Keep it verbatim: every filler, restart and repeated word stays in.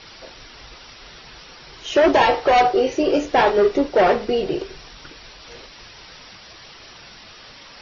Show that chord A C is parallel to chord B D.